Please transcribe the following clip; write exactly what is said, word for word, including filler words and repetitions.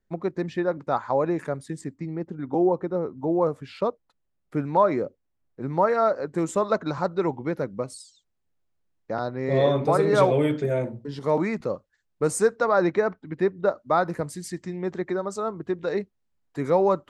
ممكن تمشي لك بتاع حوالي خمسين ستين متر لجوه كده، جوه في الشط، في الميه. الميه توصل لك لحد ركبتك بس، يعني اه انت قصدك مش الميه غويط يعني. مش غويطه. بس انت بعد كده بت- بتبدا بعد خمسين ستين متر كده مثلا، بتبدا ايه، تغوط